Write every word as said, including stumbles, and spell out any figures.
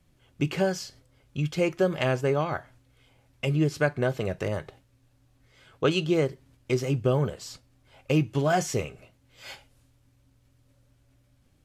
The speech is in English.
because you take them as they are, and you expect nothing at the end. What you get is a bonus, a blessing.